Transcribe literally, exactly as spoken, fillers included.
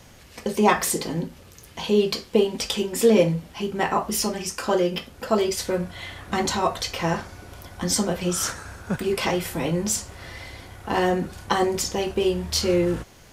of the accident, he'd been to King's Lynn. He'd met up with some of his colleague, colleagues from Antarctica and some of his U K friends, um, and they'd been to